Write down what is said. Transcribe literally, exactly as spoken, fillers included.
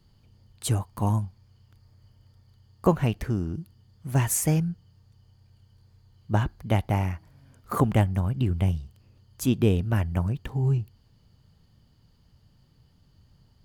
cho con. Con hãy thử và xem. Báp Đa Đa không đang nói điều này chỉ để mà nói thôi.